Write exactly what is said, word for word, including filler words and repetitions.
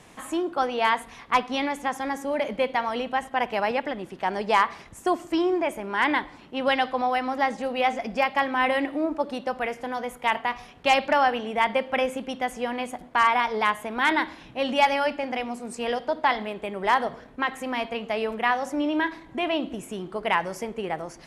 Cinco días aquí en nuestra zona sur de Tamaulipas para que vaya planificando ya su fin de semana. Y bueno, como vemos, las lluvias ya calmaron un poquito, pero esto no descarta que hay probabilidad de precipitaciones para la semana. El día de hoy tendremos un cielo totalmente nublado, máxima de treinta y un grados, mínima de veinticinco grados centígrados.